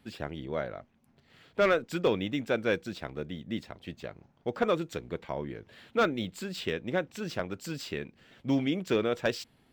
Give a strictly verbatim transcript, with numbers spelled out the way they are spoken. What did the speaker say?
自强以外啦。当然，直斗你一定站在自强的 立, 立场去讲。我看到是整个桃园。那你之前，你看自强的之前，鲁明哲呢才